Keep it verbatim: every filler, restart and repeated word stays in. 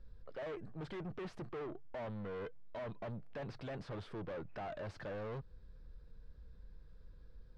måske den bedste bog om, øh, om, om dansk landsholdsfodbold, der er skrevet.